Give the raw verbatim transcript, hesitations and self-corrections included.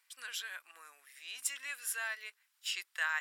Конечно же, мы увидели в зале читателей.